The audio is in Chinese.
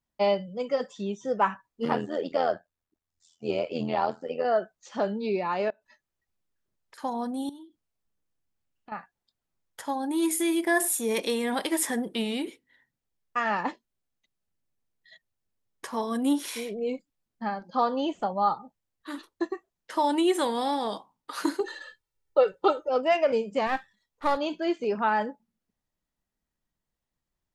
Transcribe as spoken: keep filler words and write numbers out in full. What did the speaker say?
那个提示吧，它是一个谐音，然后是一个成语啊。又 Tony 啊 ，Tony 是一个谐音，然后一个成语啊。Tony 你你啊 ，Tony 什么 ？Tony 什么？我我我这样跟你讲 ，Tony 最喜欢